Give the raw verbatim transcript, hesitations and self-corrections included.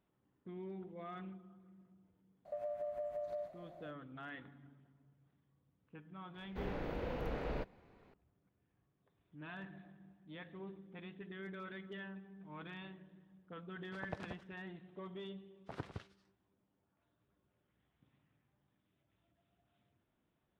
two one two seven nine कितना हो जाएंगे? नेक्स्ट ये टू थ्री से डिवाइड हो रहे क्या हो रहे हैं, कर दो डिवाइड थ्री से इसको भी।